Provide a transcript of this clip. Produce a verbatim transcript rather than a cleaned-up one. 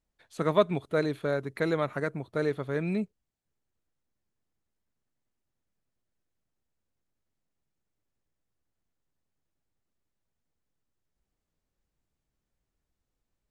ثقافات مختلفة، تتكلم عن حاجات مختلفة، فاهمني؟